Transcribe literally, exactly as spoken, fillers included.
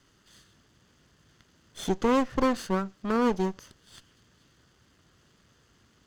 Считаю, хорошо, молодец.